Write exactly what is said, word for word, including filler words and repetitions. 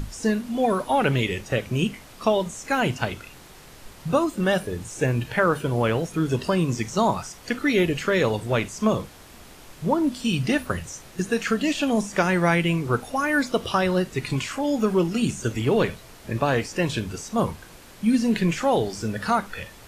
sent more automated technique called sky typing. Both methods send paraffin oil through the plane's exhaust to create a trail of white smoke. One key difference is that traditional skywriting requires the pilot to control the release of the oil, and by extension the smoke, using controls in the cockpit.